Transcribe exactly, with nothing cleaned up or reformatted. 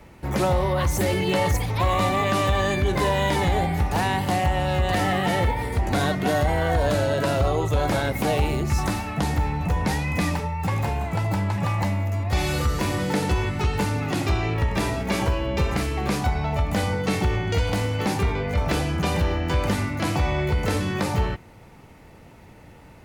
Crow, I said yes, and then I had my blood over my face.